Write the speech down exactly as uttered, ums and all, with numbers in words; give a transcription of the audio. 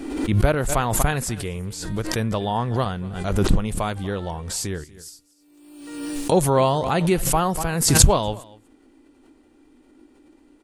better Final Fantasy games within the long run of the twenty-five year long series. Overall, I give Final Fantasy twelve